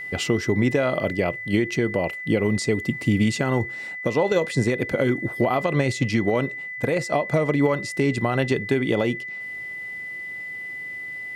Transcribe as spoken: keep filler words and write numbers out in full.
your social media or your YouTube or your own Celtic T V channel. There's all the options there to put out whatever message you want, dress it up however you want, stage manage it, do what you like.